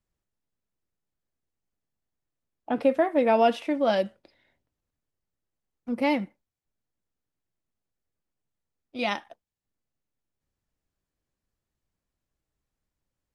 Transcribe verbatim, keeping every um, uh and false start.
Okay, perfect. I'll watch True Blood. Okay. Yeah.